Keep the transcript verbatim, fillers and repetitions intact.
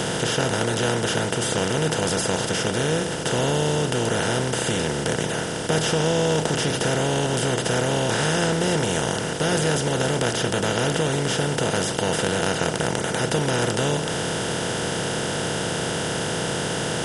که شب همه جمع بشن تو سالن تازه ساخته شده تا دور هم فیلم ببینن. بچه ها، کوچیکترا، بزرگترا همه میان. بعضی از مادرها بچه به بغل راهی میشن تا از قافله عقب نمونن. حتی مردا